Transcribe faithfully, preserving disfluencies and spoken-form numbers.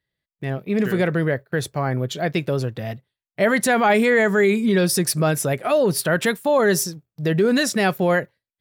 You know, even True. if we got to bring back Chris Pine, which I think those are dead. Every time I hear every, you know, six months, like, oh, Star Trek four is, they're doing this now for it.